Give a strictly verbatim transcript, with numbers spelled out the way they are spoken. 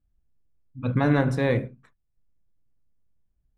بتمنى انساك.